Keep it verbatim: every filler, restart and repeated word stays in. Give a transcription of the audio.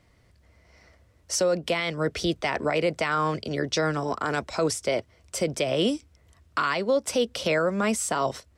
So again, repeat that. Write it down in your journal on a Post-it. Today, I will take care of myself